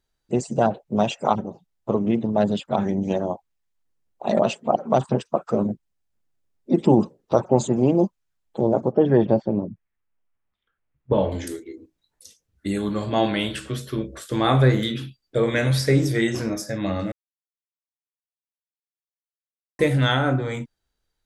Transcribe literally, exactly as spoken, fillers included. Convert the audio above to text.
densidade, mais carga, progride mais as cargas em geral. Aí eu acho ba- bastante bacana. E tu, tá conseguindo treinar quantas vezes na semana? Bom, Júlio, eu normalmente costu- costumava ir pelo menos seis vezes na semana, internado